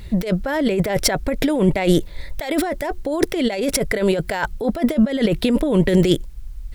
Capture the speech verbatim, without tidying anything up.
దెబ్బ లేదా చప్పట్లు ఉంటాయి. తరువాత పూర్తి లయచక్రం యొక్క ఉపదెబ్బల లెక్కింపు ఉంటుంది.